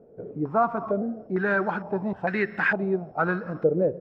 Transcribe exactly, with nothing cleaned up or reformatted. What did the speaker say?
إضافة إلى وحدة خلية تحريض على الإنترنت.